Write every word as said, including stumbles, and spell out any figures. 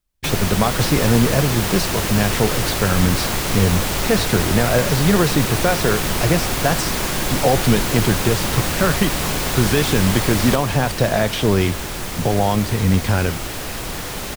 of Democracy, and then you edited this book, Natural Experiments in History. Now, as a university professor, I guess that's the ultimate interdisciplinary position, because you don't have to actually belong to any kind of